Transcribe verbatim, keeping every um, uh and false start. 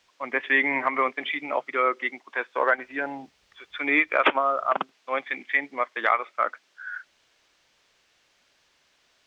Und deswegen haben wir uns entschieden, auch wieder gegen Protest zu organisieren. Zunächst erstmal am neunzehnten zehnten, was der Jahrestag